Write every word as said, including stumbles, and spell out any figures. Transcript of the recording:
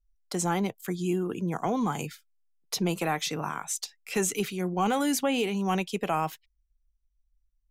design it for you in your own life to make it actually last. Because if you want to lose weight and you want to keep it off,